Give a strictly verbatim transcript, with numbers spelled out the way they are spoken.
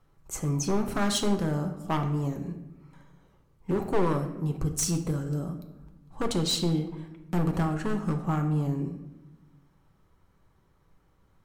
曾经发生的画面。如果你不记得了，或者是看不到任何画面，